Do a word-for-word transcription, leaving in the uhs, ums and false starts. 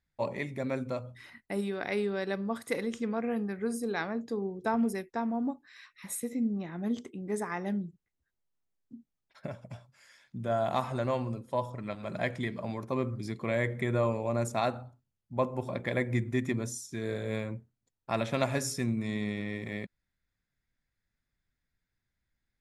ايه الجمال ده؟ ايوه ايوه، لما اختي قالت لي مره ان الرز اللي عملته طعمه زي بتاع ماما، حسيت اني عملت انجاز عالمي. ده احلى نوع من الفخر لما الاكل يبقى مرتبط بذكريات كده. وانا ساعات بطبخ اكلات جدتي بس آه، علشان احس اني